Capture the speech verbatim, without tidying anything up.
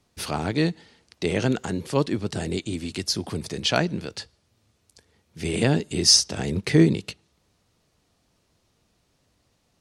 Frage, deren Antwort über deine ewige Zukunft entscheiden wird. Wer ist dein König?